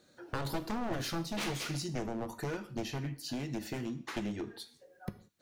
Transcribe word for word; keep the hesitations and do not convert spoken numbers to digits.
Entre-temps, un chantier construisit des remorqueurs, des chalutiers, des ferrys et des yachts.